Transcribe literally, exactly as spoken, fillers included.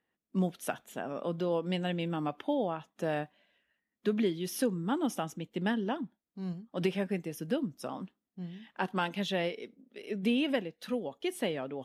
motsatser. Och då menade min mamma på att eh, då blir ju summan någonstans mitt emellan. Mm. Och det kanske inte är så dumt, sa hon. Mm. Att man kanske, det är väldigt tråkigt, säger jag då,